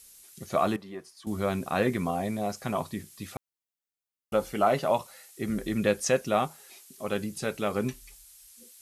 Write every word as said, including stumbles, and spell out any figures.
für alle, die jetzt zuhören, allgemein, ja, es kann auch die, die oder vielleicht auch eben, eben der Zettler oder die Zettlerin,